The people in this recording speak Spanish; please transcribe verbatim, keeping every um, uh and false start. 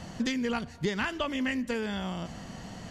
Disneyland, llenando mi mente de...